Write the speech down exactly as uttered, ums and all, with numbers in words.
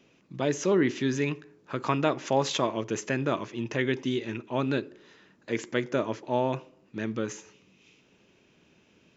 By so refusing her conduct falls short of the standard of integrity and honour expected of all members